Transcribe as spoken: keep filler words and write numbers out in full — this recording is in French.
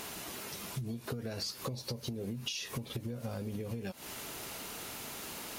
Nicolas Konstantinovitch contribua à améliorer la